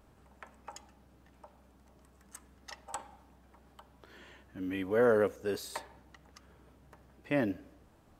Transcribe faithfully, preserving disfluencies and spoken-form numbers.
And beware of this pin.